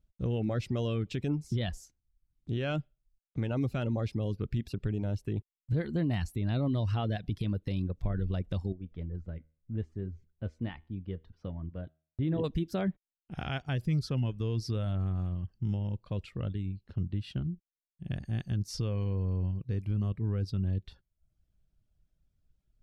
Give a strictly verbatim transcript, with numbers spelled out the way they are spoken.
The little marshmallow chickens? Yes. Yeah. I mean, I'm a fan of marshmallows, but Peeps are pretty nasty. They're they're nasty, and I don't know how that became a thing, a part of like the whole weekend is like, this is a snack you give to someone. But do you know what Peeps are? I, I think some of those are more culturally conditioned, and so they do not resonate